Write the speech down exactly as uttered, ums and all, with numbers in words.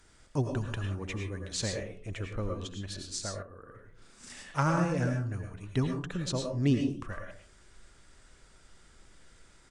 Oh, don't tell me what you were going to say, interposed Missus Sowerberry. I am nobody. Don't consult me, pray.